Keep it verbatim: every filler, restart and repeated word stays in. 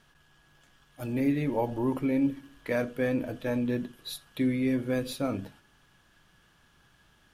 A native of Brooklyn, Carpen attended Stuyvesant.